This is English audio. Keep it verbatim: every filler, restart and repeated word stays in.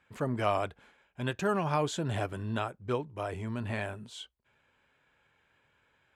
from God, an eternal house in heaven not built by human hands.